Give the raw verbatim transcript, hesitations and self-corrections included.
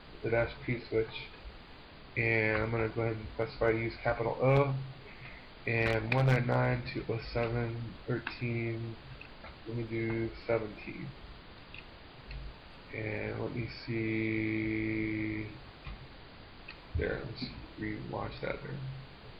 the dash P switch, and I'm going to go ahead and specify to use capital O, and one ninety-nine dot two oh seven dot thirteen, let me do seventeen, and let me see, there, let's rewatch that there.